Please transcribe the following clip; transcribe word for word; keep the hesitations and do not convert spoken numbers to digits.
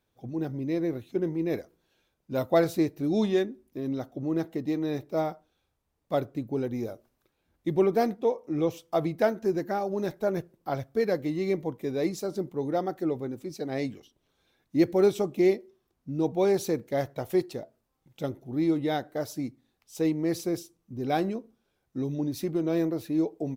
comunas mineras y regiones mineras, las cuales se distribuyen en las comunas que tienen esta particularidad. Y por lo tanto, los habitantes de cada una están a la espera que lleguen, porque de ahí se hacen programas que los benefician a ellos. Y es por eso que no puede ser que a esta fecha, transcurrido ya casi seis meses del año, los municipios no hayan recibido un